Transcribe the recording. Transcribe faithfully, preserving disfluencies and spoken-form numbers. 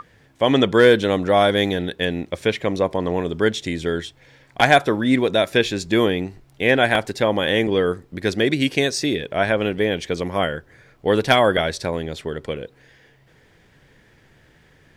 if I'm in the bridge and I'm driving and, and a fish comes up on the, one of the bridge teasers, I have to read what that fish is doing, and I have to tell my angler, because maybe he can't see it. I have an advantage because I'm higher, or the tower guy's telling us where to put it.